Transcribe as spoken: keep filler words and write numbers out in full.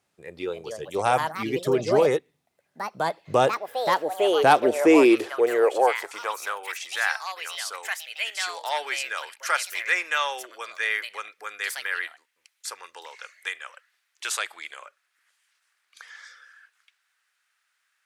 and dealing and with dealing it. With You'll it. have you, you get to enjoy it, it but, but but that will fade. That will fade, that will fade when you're at work if you don't know where she's at. You know, so trust me, they know. She'll always know. Trust me, they know when they when when they've married someone below them. They know it, just like we know it.